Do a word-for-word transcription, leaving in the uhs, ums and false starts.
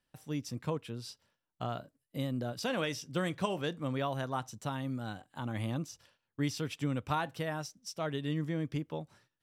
athletes and coaches. Uh, and uh, so anyways, during COVID, when we all had lots of time uh, on our hands, researched doing a podcast, started interviewing people.